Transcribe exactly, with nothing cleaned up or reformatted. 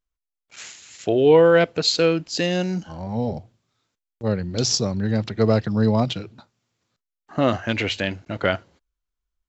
four episodes in. Oh, we already missed some. You're going to have to go back and rewatch it. Huh, interesting. Okay.